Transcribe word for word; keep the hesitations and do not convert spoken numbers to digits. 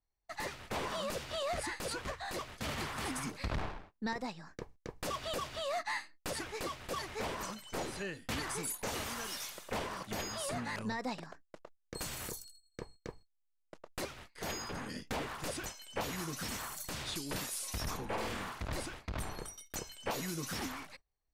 まだよ。まだよ。